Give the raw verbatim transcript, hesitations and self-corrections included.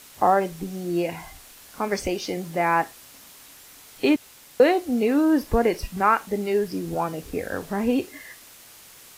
are the conversations that it's good news, but it's not the news you want to hear, right?